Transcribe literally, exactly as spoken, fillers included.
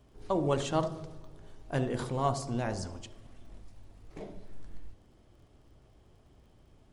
أول شرط الإخلاص لله عز وجل.